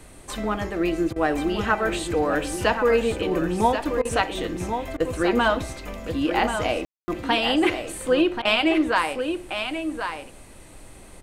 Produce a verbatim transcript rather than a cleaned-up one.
It's one of the reasons why we have our store separated into multiple sections. The three most, P S A, pain, sleep, and anxiety.